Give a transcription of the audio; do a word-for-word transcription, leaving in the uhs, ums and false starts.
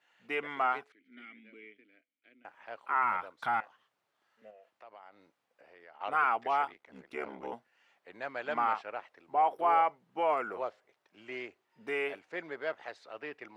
dị mma a ka na-agba nke mbụ ma gbakwa bọọlụ dị